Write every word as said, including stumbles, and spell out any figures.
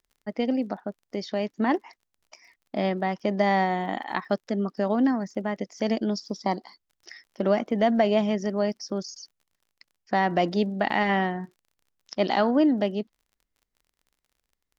ما تغلي بحط شوية ملح. آه بعد كده احط المكرونة واسيبها تتسلق نص سلقة. في الوقت ده بجهز الوايت صوص. فبجيب بقى الاول بجيب